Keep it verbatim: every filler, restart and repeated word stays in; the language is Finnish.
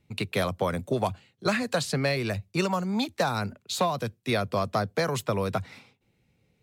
kelpoinen kuva. Lähetä se meille ilman mitään saatetietoa tai perusteluita.